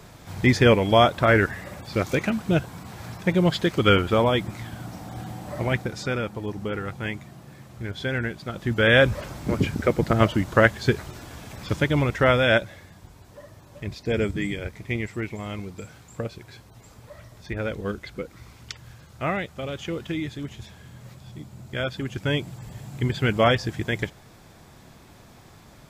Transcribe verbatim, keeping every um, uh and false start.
These held a lot tighter, so I think I'm gonna I think I'm gonna stick with those. I like I like that setup a little better. I think, you know, centering it's not too bad. Watch a couple times we practice it, so I think I'm gonna try that instead of the uh, continuous ridgeline with the Prusiks. See how that works. But all right, thought I'd show it to you. See what you see, guys. See what you think. Give me some advice if you think I